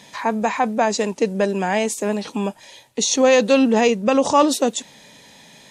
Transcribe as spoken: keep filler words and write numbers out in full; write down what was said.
حبة حبة عشان تدبل معايا السبانخ. هما الشوية دول هيدبلوا خالص وهتشوف